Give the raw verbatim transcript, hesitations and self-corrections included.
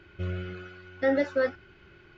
The lyrics were